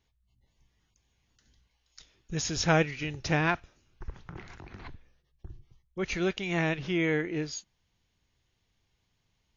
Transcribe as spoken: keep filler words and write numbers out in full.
This is hydrogen tap. What you're looking at here is